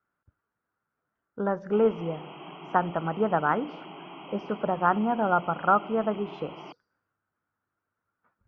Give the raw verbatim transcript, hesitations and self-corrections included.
L'església Santa Maria de Valls és sufragània de la parròquia de Guixers.